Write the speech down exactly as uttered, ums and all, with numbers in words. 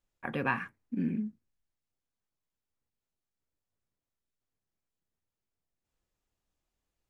对吧？嗯。